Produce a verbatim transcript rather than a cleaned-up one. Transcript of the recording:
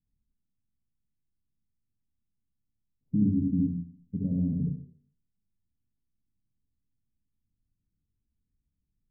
Sí, sí, sí, totalmente.